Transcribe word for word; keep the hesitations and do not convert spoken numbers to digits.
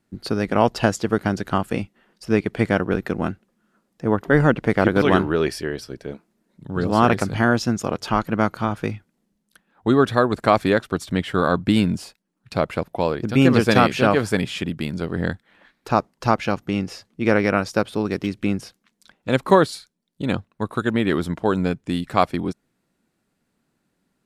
so they could all test different kinds of coffee, so they could pick out a really good one. They worked very hard to pick out People a good took one. It really seriously too. Real a lot seriously. of comparisons, a lot of talking about coffee. We worked hard with coffee experts to make sure our beans are top shelf quality. The don't beans give us are any, top shelf. Don't give us any shitty beans over here. Top top shelf beans. You got to get on a step stool to get these beans. And of course, you know, we're Crooked Media. It was important that the coffee was